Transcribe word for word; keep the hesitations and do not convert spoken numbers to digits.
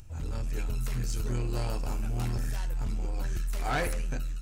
I love y'all. It's a real love. Amor. Amor. Alright?